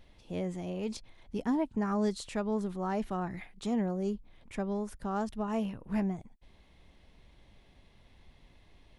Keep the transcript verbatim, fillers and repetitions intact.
his age, the unacknowledged troubles of life are, generally, troubles caused by women.